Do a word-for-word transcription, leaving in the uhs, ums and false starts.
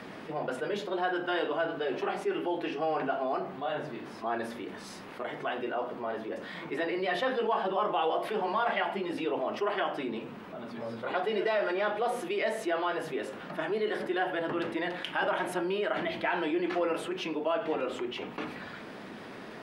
تمام. بس لما يشتغل هذا الدايود وهذا الدايود شو راح يصير الفولتج هون لهون؟ ماينس في اس. ماينس في اس، فراح يطلع عندي الاوتبوت ماينس في اس. اذا اني اشغل واحد واربعه واطفيهم ما راح يعطيني زيرو هون، شو راح يعطيني؟ ماينس في اس. راح يعطيني دائما يا بلس في اس يا ماينس في اس. فاهمين الاختلاف بين هذول الاثنين؟ هذا راح نسميه، راح نحكي عنه يوني بولر سويتشنج وباي بولر سويتشنج.